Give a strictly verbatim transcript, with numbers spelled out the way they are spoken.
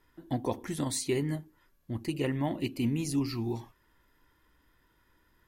Encore plus anciennes ont également été mises au jour.